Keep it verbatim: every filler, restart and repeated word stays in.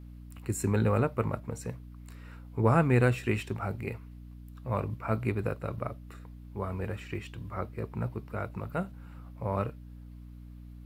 किससे मिलने वाला? परमात्मा से। वहाँ मेरा श्रेष्ठ भाग्य, और भाग्य विधाता बाप, वहाँ मेरा श्रेष्ठ भाग्य अपना खुद का आत्मा का, और